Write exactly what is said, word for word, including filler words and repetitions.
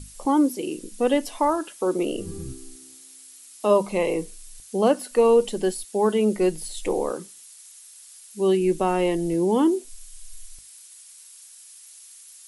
clumsy, but it's hard for me. Okay, let's go to the sporting goods store. Will you buy a new one?